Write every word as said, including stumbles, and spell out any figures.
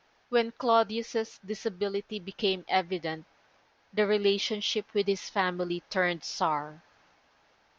When Claudius's disability became evident, the relationship with his family turned sour.